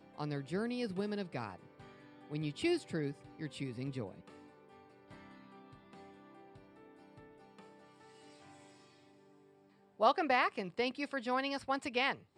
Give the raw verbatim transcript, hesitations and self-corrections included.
on their journey as women of God. When you choose truth, you're choosing joy. Welcome back, and thank you for joining us once again.